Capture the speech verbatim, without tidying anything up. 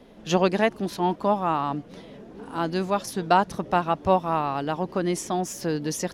Je regrette qu'on soit encore à, à devoir se battre par rapport à la reconnaissance de certains